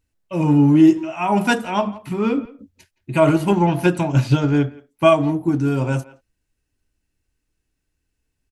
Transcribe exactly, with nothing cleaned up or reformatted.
Oh oui, ah, en fait, un peu, car je trouve en fait, on- j'avais pas beaucoup de